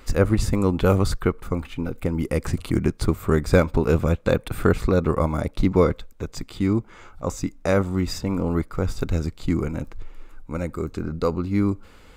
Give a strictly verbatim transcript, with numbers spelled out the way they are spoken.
every single JavaScript function that can be executed. So for example, if I type the first letter on my keyboard, that's a Q, I'll see every single request that has a Q in it. When I go to the W,